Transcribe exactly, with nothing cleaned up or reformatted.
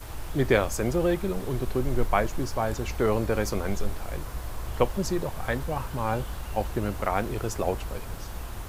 Mit der Sensorregelung unterdrücken wir beispielsweise störende Resonanzanteile. Klopfen Sie doch einfach mal auf die Membran Ihres Lautsprechers.